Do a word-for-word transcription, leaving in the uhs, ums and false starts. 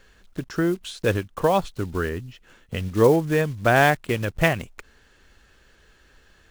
the troops that had crossed the bridge and drove them back in a panic.